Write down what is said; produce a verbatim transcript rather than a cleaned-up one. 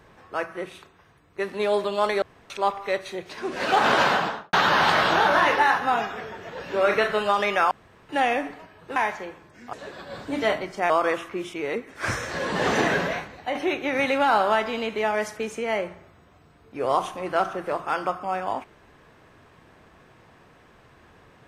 like this. Gives me all the money, the slot gets it. Not like that, Mum. Do I get the money now? No. Charity. You don't need charity. R S P C A. I treat you really well. Why do you need the R S P C A? You ask me that with your hand up my arse.